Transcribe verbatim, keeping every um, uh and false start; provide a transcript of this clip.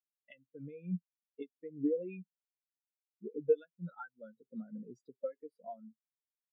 And for me, it's been really, the lesson that I've learned at the moment is to focus on